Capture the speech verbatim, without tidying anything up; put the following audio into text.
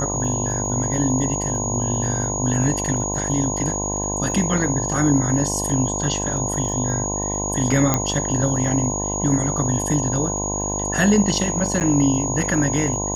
بمجال الميديكال والاناليتيكال والتحليل وكده، واكيد برضك بتتعامل مع ناس في المستشفى او في في الجامعه بشكل دوري، يعني ليهم علاقه بالفيلد دوت. هل انت شايف مثلا ان ده كمجال